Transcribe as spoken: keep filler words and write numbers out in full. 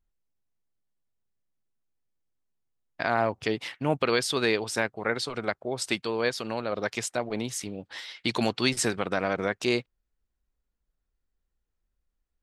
Ah, ok. No, pero eso de, o sea, correr sobre la costa y todo eso, no, la verdad que está buenísimo. Y como tú dices, ¿verdad? La verdad que